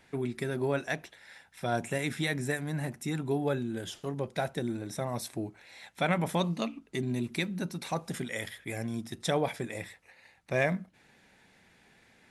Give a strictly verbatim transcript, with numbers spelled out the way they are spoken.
كده جوه الاكل، فتلاقي في اجزاء منها كتير جوه الشوربه بتاعت لسان عصفور. فانا بفضل ان الكبده تتحط في الاخر، يعني تتشوح في الاخر. فاهم؟